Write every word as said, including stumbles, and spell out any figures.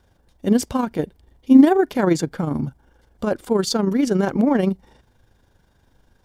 In his pocket, he never carries a comb, but for some reason that morning